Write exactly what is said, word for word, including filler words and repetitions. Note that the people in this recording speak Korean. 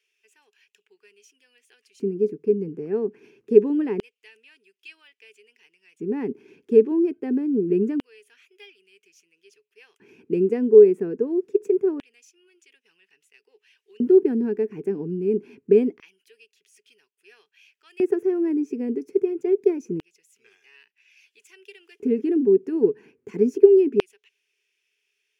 더 보관에 신경을 써주시는 게 좋겠는데요. 개봉을 안 했다면 육 개월까지는 가능하지만 개봉했다면 냉장고에서 한 달 이내에 드시는 게 좋고요. 냉장고에서도 키친타올이나 신문지로 병을 감싸고 온도 변화가 가장 없는 맨 안쪽에 깊숙이 넣고요. 꺼내서 사용하는 시간도 최대한 짧게 하시는 게 좋습니다. 이 참기름과 들기름 모두 다른 식용유에 비해서